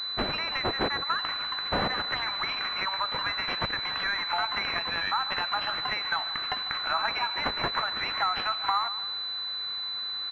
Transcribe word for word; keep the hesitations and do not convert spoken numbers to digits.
Mais la majorité, non. Alors, regardez ce qui se produit quand j'augmente